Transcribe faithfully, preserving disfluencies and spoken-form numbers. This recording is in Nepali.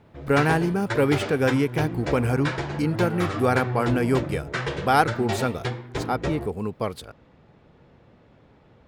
प्रणालीमा प्रविष्ट गरिएका कुपनहरू इन्टरनेटद्वारा पढ्न योग्य बारकोडसँग छापिएको हुनुपर्छ।